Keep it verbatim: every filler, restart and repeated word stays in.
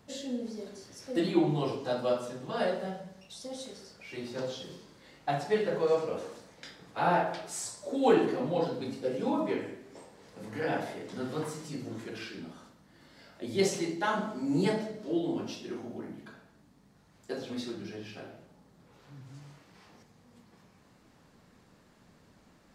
три умножить на двадцать два это шестьдесят шесть. шестьдесят шесть. А теперь такой вопрос. А сколько может быть ребер в графе на двадцати двух вершинах, если там нет полного четырехугольника? Это же мы сегодня уже решали.